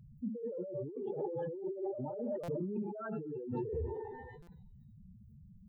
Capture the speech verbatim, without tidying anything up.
તમે જોઈ શકો છો કે તમારી કંપની ક્યાં જઈ રહી છે.